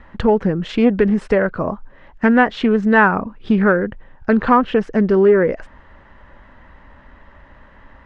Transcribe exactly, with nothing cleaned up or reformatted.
told him she had been hysterical, and that she was now, he heard, unconscious and delirious.